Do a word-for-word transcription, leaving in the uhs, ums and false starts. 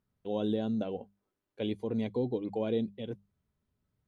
Hegoaldean dago, Kaliforniako golkoaren ertzean.